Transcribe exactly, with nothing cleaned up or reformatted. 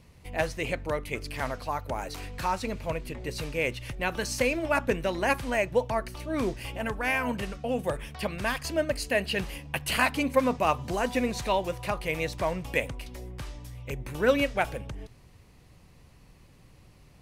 as the hip rotates counterclockwise, causing opponent to disengage. Now the same weapon, the left leg, will arc through and around and over to maximum extension, attacking from above, bludgeoning skull with calcaneus bone bink. A brilliant weapon.